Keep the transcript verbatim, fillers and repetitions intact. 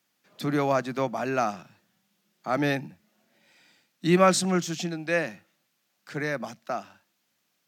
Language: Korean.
두려워하지도 말라. 아멘. 이 말씀을 주시는데 그래 맞다.